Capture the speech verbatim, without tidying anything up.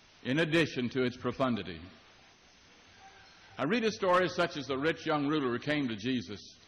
in addition to its profundity. I read of stories such as the rich young ruler who came to Jesus